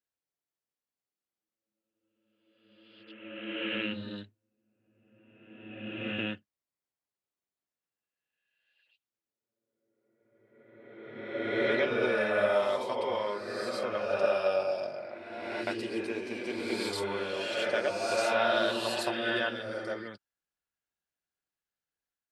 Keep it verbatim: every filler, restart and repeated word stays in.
بجد خطوة كويسة لو أنت هتيجي ت ت ت تدرس و وتشتغل، بس أنا اللي أنصحك بيه يعني إن أنت قبل ما